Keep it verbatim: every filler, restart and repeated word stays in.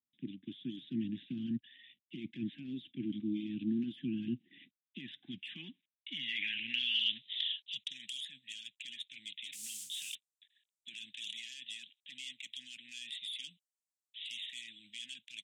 por supuesto ellos también estaban eh, cansados, pero el gobierno nacional escuchó y llegaron a, a puntos ya que les permitieron avanzar. Durante el día de ayer tenían que tomar una decisión, si se devolvían al parque